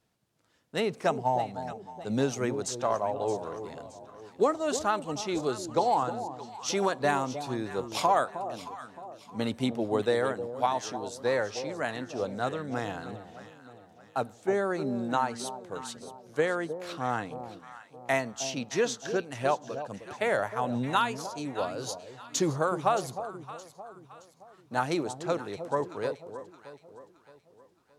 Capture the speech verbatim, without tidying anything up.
Then he'd come home and the misery would start all over again. One of those times when she was gone, she went down to the park, and many people were there, and while she was there, she ran into another man, a very nice person, very kind, and she just couldn't help but compare how nice he was to her husband. Now, he was totally appropriate.